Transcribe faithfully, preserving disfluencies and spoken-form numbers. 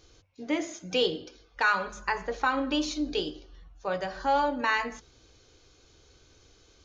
This date counts as the foundation date for the Her Mans